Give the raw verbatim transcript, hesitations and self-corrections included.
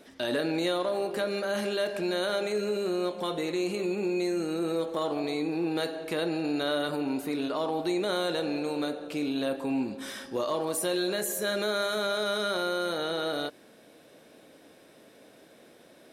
ألم يروا كم أهلكنا من قبلهم من قرن مكناهم في الأرض ما لم نمكن لكم وأرسلنا السماء